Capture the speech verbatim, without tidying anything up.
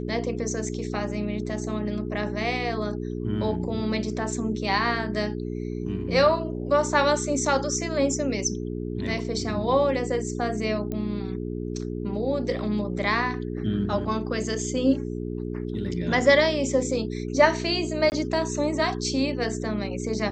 né? Tem pessoas que fazem meditação olhando para a vela, hum. ou com meditação guiada. Hum. Eu gostava, assim, só do silêncio mesmo, é. né? Fechar o olho, às vezes fazer algum mudra, um mudra, hum. alguma coisa assim. Que legal. Mas era isso, assim. Já fiz meditações ativas também. Você já